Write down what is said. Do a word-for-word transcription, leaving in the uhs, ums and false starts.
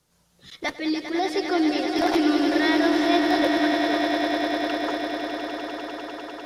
La película se convirtió en un raro reto de público.